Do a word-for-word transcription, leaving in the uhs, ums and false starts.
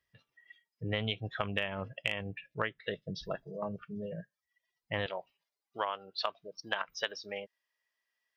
And then you can come down and right click and select run from there. And it'll run something that's not set as main.